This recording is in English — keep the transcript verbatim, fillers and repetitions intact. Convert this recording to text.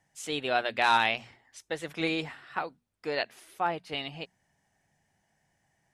see the other guy, specifically how good at fighting he